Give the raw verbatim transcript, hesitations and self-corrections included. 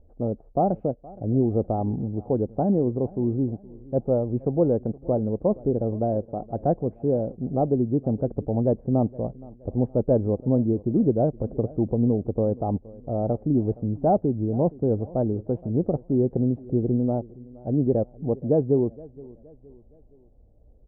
становятся старше, они уже там выходят сами в взрослую жизнь. Это еще более концептуальный вопрос перерождается, а как вообще, надо ли детям как-то помогать финансово? Потому что, опять же, вот многие эти люди, да, про которых ты упомянул, которые там э, росли в восьмидесятые, девяностые, застали достаточно непростые экономические времена, они говорят, вот я сделаю...